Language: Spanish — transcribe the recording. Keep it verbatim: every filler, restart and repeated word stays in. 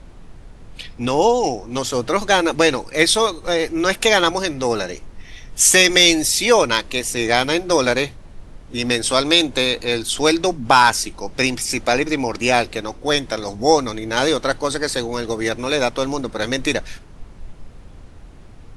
No, nosotros ganamos, bueno, eso eh, no es que ganamos en dólares. Se menciona que se gana en dólares y mensualmente el sueldo básico, principal y primordial, que no cuentan los bonos ni nada de otras cosas que según el gobierno le da a todo el mundo, pero es mentira.